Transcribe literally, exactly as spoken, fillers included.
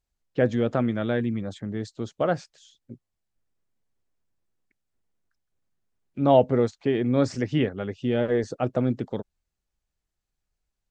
que ayuda también a la eliminación de estos parásitos. No, pero es que no es lejía, la lejía es altamente corrosiva.